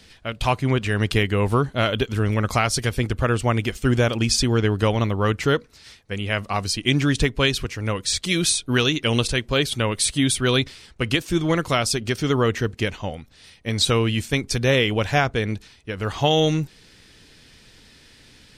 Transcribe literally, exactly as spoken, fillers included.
Uh, talking with Jeremy Kagover uh, during Winter Classic, I think the Predators wanted to get through that, at least see where they were going on the road trip. Then you have, obviously, injuries take place, which are no excuse, really. Illness take place, no excuse, really. But get through the Winter Classic, get through the road trip, get home. And so you think today what happened, yeah, they're home.